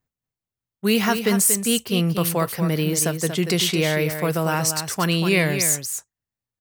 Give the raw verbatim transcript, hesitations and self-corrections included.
We have we been have speaking been before committees of the judiciary for the last twenty years.